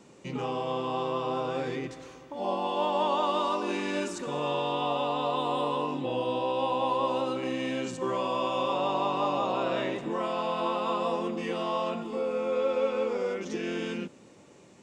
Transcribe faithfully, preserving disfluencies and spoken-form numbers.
Night, all is calm, all is bright round yon virgin